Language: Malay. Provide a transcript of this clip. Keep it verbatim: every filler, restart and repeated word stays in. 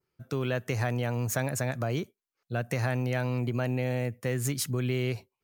satu latihan yang sangat-sangat baik. Latihan yang di mana Terzic boleh